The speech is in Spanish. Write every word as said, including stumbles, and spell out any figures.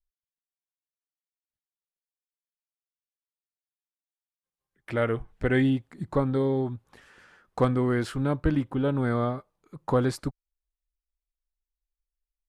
Claro, pero y, y cuando, cuando ves una película nueva, ¿cuál es tu